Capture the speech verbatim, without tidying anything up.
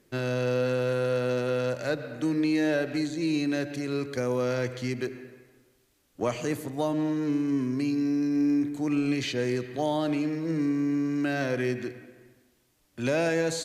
الدنيا بزينة الكواكب وحفظا من كل شيطان مارد لا يس